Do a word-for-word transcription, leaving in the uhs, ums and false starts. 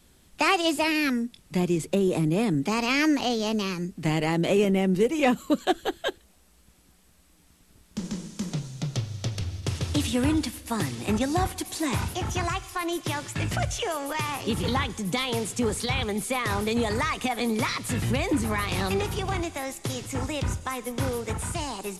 That is am. That is A and M. That am A and M. That am A and M video. If you're into fun and you love to play. If you like funny jokes that put you away. If you like to dance to a slamming sound and you like having lots of friends around. And if you're one of those kids who lives by the rule that's sad as